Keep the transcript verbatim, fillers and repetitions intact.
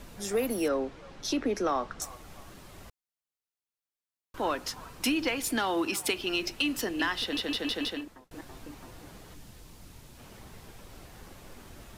Radio. Keep it locked. D J Snow is taking it international.